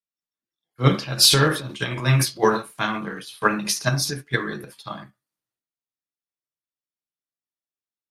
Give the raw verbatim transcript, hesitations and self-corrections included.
Wood had served on Jungling's board of founders for an extensive period of time.